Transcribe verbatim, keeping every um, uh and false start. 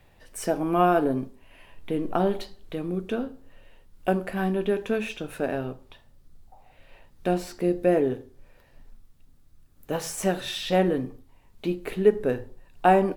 zermahlen, den Alt der Mutter an keine der Töchter vererbt. Das Gebell, das Zerschellen, die Klippe, ein